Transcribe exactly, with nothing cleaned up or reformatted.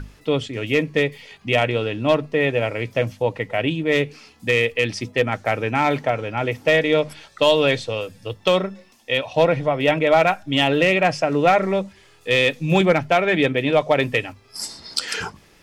y oyentes, Diario del Norte, de la revista Enfoque Caribe, del sistema Cardenal, Cardenal Estéreo, todo eso. Doctor eh, Jorge Fabián Guevara, me alegra saludarlo. Eh, muy buenas tardes, bienvenido a Cuarentena.